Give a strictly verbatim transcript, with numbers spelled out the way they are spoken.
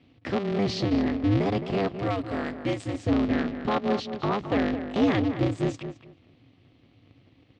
Commissioner, Medicare broker, business owner, published author, and business